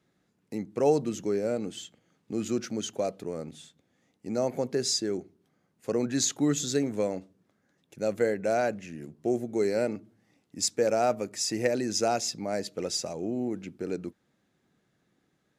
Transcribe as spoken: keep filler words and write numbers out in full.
em prol dos goianos nos últimos quatro anos. E não aconteceu. Foram discursos em vão, que, na verdade, o povo goiano esperava que se realizasse mais pela saúde, pela educação.